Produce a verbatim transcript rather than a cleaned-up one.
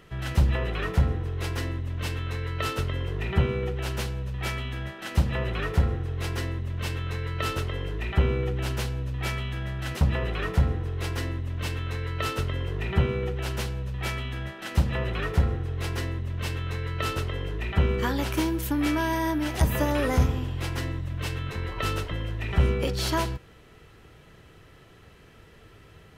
Shop